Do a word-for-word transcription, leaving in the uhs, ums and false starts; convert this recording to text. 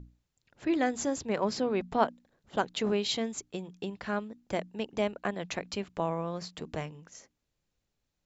freelancers may also report fluctuations in income that make them unattractive borrowers to banks